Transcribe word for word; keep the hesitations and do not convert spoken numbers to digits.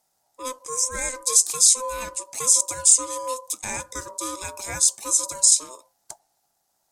Le pouvoir discrétionnaire du président se limite à accorder la grâce présidentielle.